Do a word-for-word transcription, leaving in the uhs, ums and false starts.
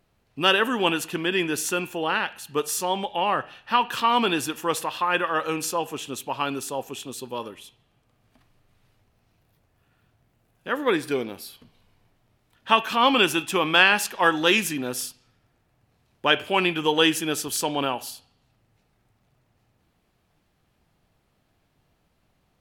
Not everyone is committing this sinful acts, but some are. How common is it for us to hide our own selfishness behind the selfishness of others? Everybody's doing this. How common is it to mask our laziness by pointing to the laziness of someone else?